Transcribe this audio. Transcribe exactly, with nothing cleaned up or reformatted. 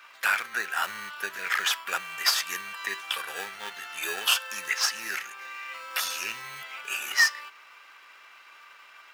estar delante del resplandeciente trono de Dios y decir, ¿quién es